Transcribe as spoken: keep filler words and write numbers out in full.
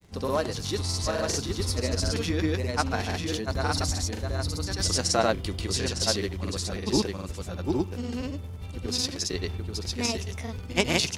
Histórias disso, essas disso, rapaz, você sabe que o que você já sabe quando você é adulto, quando for adulto, o que você quer ser, o que você quer ser. Médica.